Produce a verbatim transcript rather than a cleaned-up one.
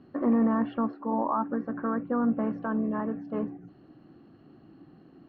The International School offers a curriculum based on United States